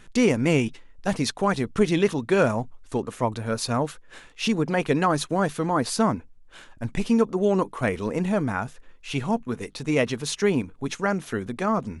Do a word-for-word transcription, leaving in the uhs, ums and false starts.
"Dear me, that is quite a pretty little girl," thought the frog to herself. "She would make a nice wife for my son." And picking up the walnut cradle in her mouth, she hopped with it to the edge of a stream which ran through the garden.